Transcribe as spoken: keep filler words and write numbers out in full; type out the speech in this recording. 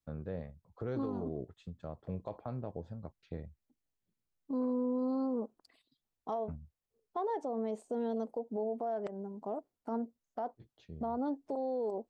있는데, 응, 그래도 진짜 돈값 한다고 생각해. 음, 아, 응, 편의점에 있으면은 꼭 먹어봐야겠는걸? 난, 나, 그치. 나는 또